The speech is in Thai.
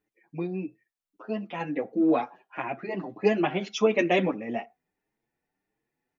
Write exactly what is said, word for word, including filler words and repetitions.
มึงเพื่อนกันเดี๋ยวกูอะหาเพื่อนของเพื่อนมาให้ช่วยกันได้หมดเลยแหละ